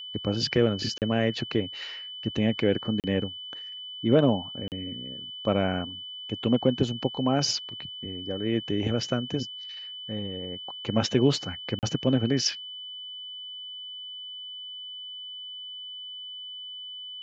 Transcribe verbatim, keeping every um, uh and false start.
Lo que pasa es que, bueno, el sistema ha hecho que, que tenga que ver con dinero. Y bueno, eh, para que tú me cuentes un poco más, porque eh, ya hablé- te dije bastantes, eh, ¿qué más te gusta? ¿Qué más te pone feliz?